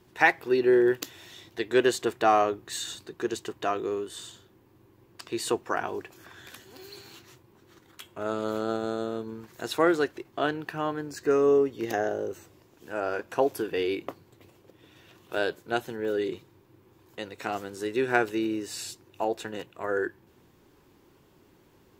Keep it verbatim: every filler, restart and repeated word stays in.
Pack leader, the goodest of dogs, the goodest of doggos. He's so proud. Um, as far as like the uncommons go, you have uh, Cultivate, but nothing really in the commons. They do have these alternate art